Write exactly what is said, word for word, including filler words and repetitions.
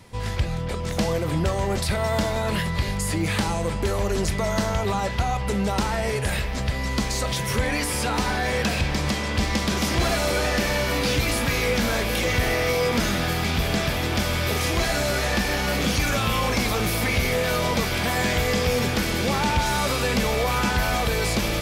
The point of no return. See how the buildings burn, light up the night. Such a pretty sight. Adrenaline keeps me in the game. Adrenaline, you don't even feel the pain. Wilder than your wildest